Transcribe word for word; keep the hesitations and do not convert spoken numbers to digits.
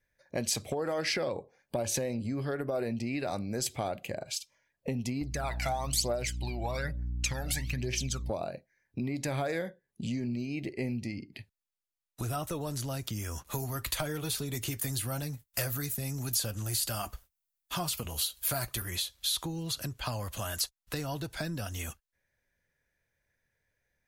And support our show by saying you heard about Indeed on this podcast. Indeed.com slash Blue Wire. Terms and conditions apply. Need to hire? You need Indeed. Without the ones like you, who work tirelessly to keep things running, everything would suddenly stop. Hospitals, factories, schools, and power plants, they all depend on you.